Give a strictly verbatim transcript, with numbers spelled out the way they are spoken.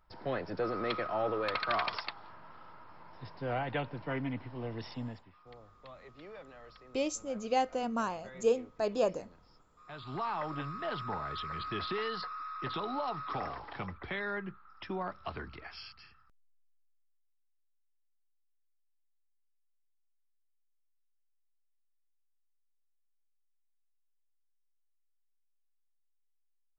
points. It doesn't make it all the way across. Just, uh, I doubt that very many people have ever seen this before. Well, if you have never seen Песня девятое мая, День Победы. As loud and mesmerizing as this is, it's a love call compared to our other guest.